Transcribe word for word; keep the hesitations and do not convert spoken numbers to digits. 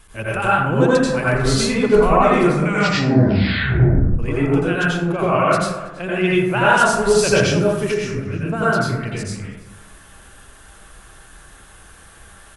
At that moment, I perceived a party of the National, leading the National Guard, and a vast procession of fishermen advancing against me.